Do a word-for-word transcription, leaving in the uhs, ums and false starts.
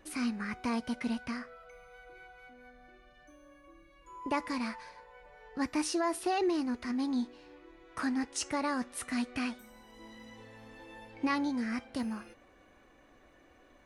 さえも与えてくれた。だから私は生命のためにこの力を使いたい。何があっても。